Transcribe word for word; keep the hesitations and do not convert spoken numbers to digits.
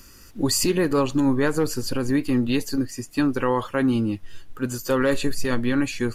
Усилия должны увязываться с развитием действенных систем здравоохранения, предоставляющих всеобъемлющие